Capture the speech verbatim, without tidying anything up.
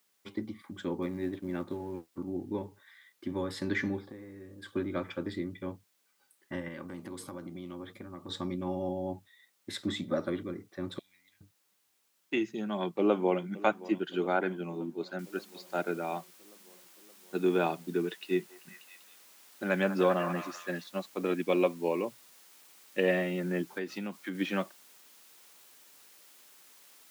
forte diffuso poi in determinato luogo, tipo essendoci molte scuole di calcio ad esempio, eh, ovviamente costava di meno perché era una cosa meno "esclusiva" tra virgolette, non so come dire. Sì, sì, no, pallavolo. Infatti per giocare mi sono dovuto sempre spostare da, da dove abito perché nella mia zona non esiste nessuna squadra di pallavolo e nel paesino più vicino a